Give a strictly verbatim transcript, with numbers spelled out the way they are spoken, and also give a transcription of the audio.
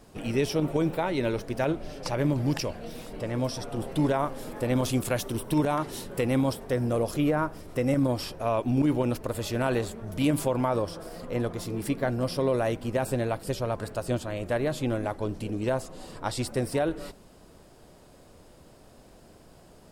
Y de eso en Cuenca y en el hospital sabemos mucho. Tenemos estructura, tenemos infraestructura, tenemos tecnología, tenemos uh, muy buenos profesionales bien formados en lo que significa no solo la equidad en el acceso a la prestación sanitaria, sino en la continuidad asistencial.